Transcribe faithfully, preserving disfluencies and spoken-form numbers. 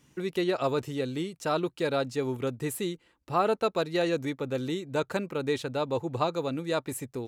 ಆಳ್ವಿಕೆಯ ಅವಧಿಯಲ್ಲಿ, ಚಾಲುಕ್ಯ ರಾಜ್ಯವು ವೃದ್ಧಿಸಿ, ಭಾರತ ಪರ್ಯಾಯ ದ್ವೀಪದಲ್ಲಿ ದಖ್ಖನ್ ಪ್ರದೇಶದ ಬಹುಭಾಗವನ್ನು ವ್ಯಾಪಿಸಿತು.